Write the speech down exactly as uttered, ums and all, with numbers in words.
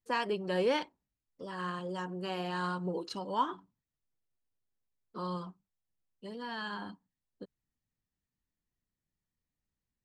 gia đình đấy ấy là làm nghề à, mổ chó. Ờ, thế là